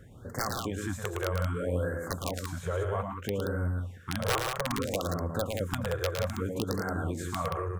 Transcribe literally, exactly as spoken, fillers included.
Det kanske finns historia med fantastiskt. Jag har ju varit... Jag har varit på de delarna och träffat en del. Jag träffade till och med Elvis farbror